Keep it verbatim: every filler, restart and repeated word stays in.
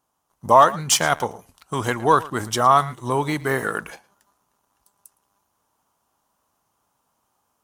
Barton Chapel, who had worked with John Logie Baird.